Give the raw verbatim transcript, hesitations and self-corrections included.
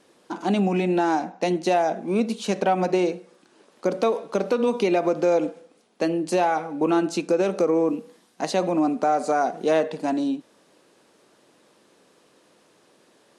आणि मुलींना त्यांच्या विविध क्षेत्रामध्ये कर्तव्य कर्तृत्व केल्याबद्दल त्यांच्या गुणांची कदर करून अशा गुणवंताचा या ठिकाणी